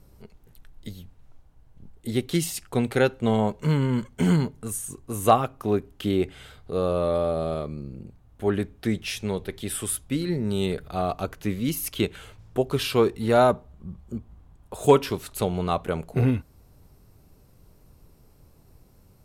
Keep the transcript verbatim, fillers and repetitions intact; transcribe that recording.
якісь конкретно заклики е- політично такі суспільні, активістські, поки що я хочу в цьому напрямку. Mm-hmm.